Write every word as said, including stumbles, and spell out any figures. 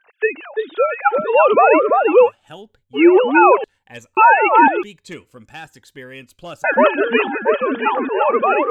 help you out, as I can speak to from past experience, plus